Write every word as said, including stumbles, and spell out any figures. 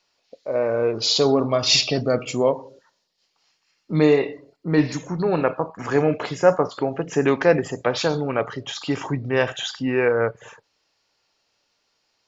euh, shawarma, shish kebab, tu vois. Mais, mais du coup, nous, on n'a pas vraiment pris ça parce qu'en fait, c'est local et c'est pas cher. Nous, on a pris tout ce qui est fruits de mer, tout ce qui est, euh,